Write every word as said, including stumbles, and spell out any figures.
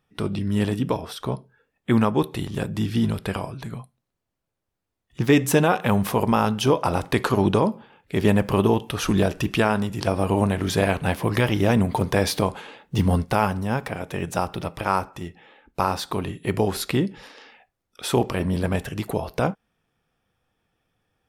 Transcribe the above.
di miele di bosco e una bottiglia di vino teroldego. Il Vezzena è un formaggio a latte crudo che viene prodotto sugli altipiani di Lavarone, Luserna e Folgaria in un contesto di montagna caratterizzato da prati, pascoli e boschi sopra i mille metri di quota.